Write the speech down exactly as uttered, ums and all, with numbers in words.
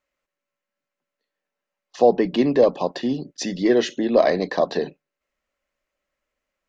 Vor Beginn der Partie zieht jeder Spieler eine Karte.